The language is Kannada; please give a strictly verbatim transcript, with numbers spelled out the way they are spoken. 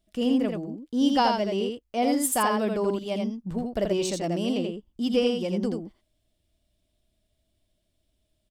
ಕೇಂದ್ರವು ಈಗಾಗಲೇ ಎಲ್ ಸಾಲ್ವಡೋರಿಯನ್ ಭೂಪ್ರದೇಶದ ಮೇಲೆ ಇದೆ ಎಂದು